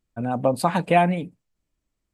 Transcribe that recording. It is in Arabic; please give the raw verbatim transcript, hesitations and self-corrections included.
انا بنصحك يعني